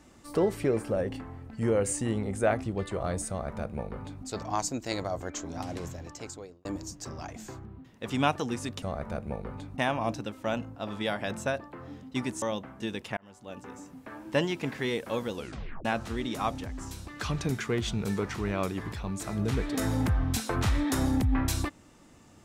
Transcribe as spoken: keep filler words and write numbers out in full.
Still feels like you are seeing exactly what your eyes saw at that moment. So the awesome thing about virtual reality is that it takes away limits to life. If you mount the Lucid Cam at that moment cam onto the front of a V R headset, you could see the world through the camera's lenses. Then you can create overlays and add three D objects. Content creation in virtual reality becomes unlimited.